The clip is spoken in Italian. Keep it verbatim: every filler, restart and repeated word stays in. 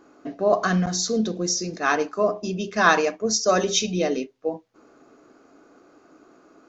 tempo hanno assunto questo incarico i vicari apostolici di Aleppo.